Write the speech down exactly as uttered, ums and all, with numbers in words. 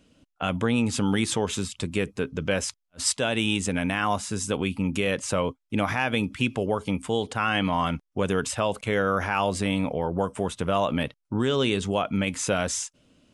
uh, bringing some resources to get the, the best studies and analysis that we can get. So, you know, having people working full time on whether it's healthcare, housing, or workforce development really is what makes us